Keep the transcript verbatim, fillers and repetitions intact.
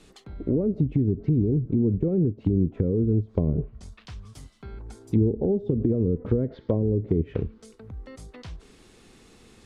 Once you choose a team, you will join the team you chose and spawn. You will also be on the correct spawn location.